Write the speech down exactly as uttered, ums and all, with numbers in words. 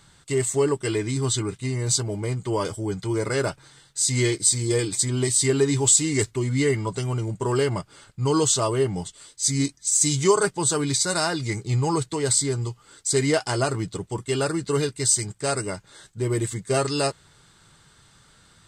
qué fue lo que le dijo Silver King en ese momento a Juventud Guerrera. Si, si, él, si, le, si él le dijo, sigue, estoy bien, no tengo ningún problema. No lo sabemos. Si, si yo responsabilizara a alguien y no lo estoy haciendo, sería al árbitro, porque el árbitro es el que se encarga de verificar la